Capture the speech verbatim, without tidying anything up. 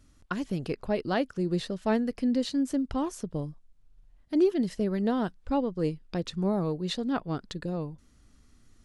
I think it quite likely we shall find the conditions impossible. And even if they were not, probably by tomorrow we shall not want to go.